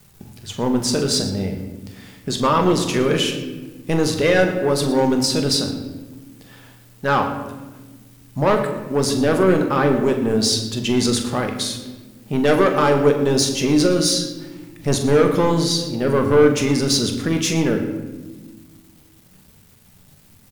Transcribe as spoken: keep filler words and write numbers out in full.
his Roman citizen name. His mom was Jewish, and his dad was a Roman citizen. Now, Mark was never an eyewitness to Jesus Christ. He never eyewitnessed Jesus, his miracles. He never heard Jesus' preaching or